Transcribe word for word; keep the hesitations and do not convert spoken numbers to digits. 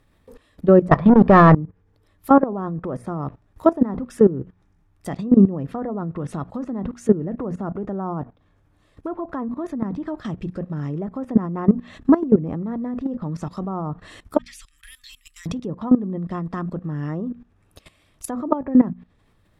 โดยจัดให้มีการเฝ้าระวังตรวจสอบโฆษณาทุกสื่อจัดให้มีหน่วยเฝ้าระวังตรวจสอบโฆษณาทุกสื่อและตรวจสอบโดยตลอดเมื่อพบการโฆษณาที่เข้าข่ายผิดกฎหมายและโฆษณานั้นไม่อยู่ในอำนาจหน้าที่ของสคบก็จะส่งเรื่องให้หน่วยงานที่เกี่ยวข้องดำเนินการตามกฎหมายสคบตระหนัก